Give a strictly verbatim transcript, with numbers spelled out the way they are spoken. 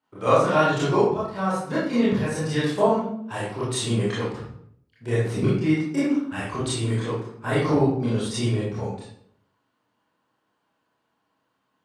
Börsenradio To Go Podcast wird Ihnen präsentiert vom Heiko Theme Club. Werden Sie Mitglied im Heiko Theme Club. heiko Theme punkt